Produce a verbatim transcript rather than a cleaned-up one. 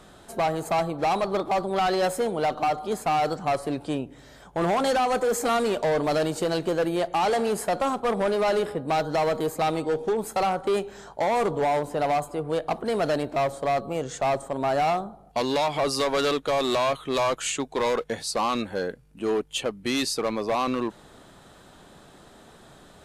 साहिब दामत बरकातुहु आलिया से मुलाकात की सआदत हासिल की। उन्होंने दावत इस्लामी और मदनी चैनल के जरिए आलमी सतह पर होने वाली खिदमत दावत इस्लामी को खूब सराहते और दुआओं से नवाजते हुए अपने मदनी तासुरात में इरशाद फरमाया, अल्लाह अज़्ज़ा वजल का लाख लाख शुक्र और एहसान है जो छब्बीस रमजानुल